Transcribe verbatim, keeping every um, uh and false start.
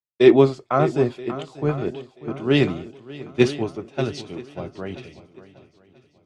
It was as if it quivered, but really, this was the telescope vibrating.